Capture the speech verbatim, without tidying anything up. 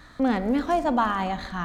เหมือนไม่ค่อยสบายอะค่ะ